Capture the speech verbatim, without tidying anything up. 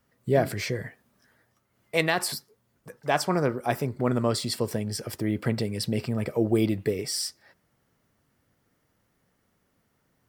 Yeah, for sure. And that's, that's one of the, I think one of the most useful things of three D printing is making like a weighted base.